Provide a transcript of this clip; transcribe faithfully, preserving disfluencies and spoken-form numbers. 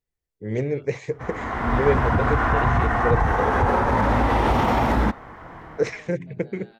مين ال... مين الهداف التاريخي لكرة القدم؟